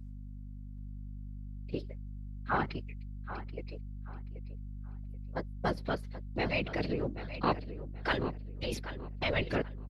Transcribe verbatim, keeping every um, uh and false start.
ठीक है, हाँ ठीक है, हाँ ठीक है, हाँ ठीक है, बस बस बस मैं वेट कर रही हूँ, मैं वेट कर रही हूँ, कल प्लीज कल मैं वेट कर